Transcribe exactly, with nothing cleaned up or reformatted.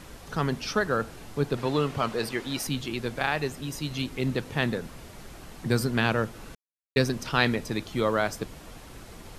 common trigger with the balloon pump is your E C G. The V A D is E C G independent. It doesn't matter. It doesn't time it to the Q R S. The